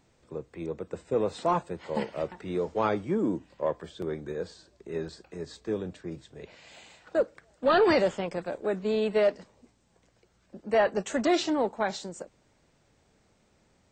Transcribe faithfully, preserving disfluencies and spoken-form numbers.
appeal, but the philosophical appeal, why you are pursuing this, is, is still intrigues me. Look, one way to think of it would be that, that the traditional questions that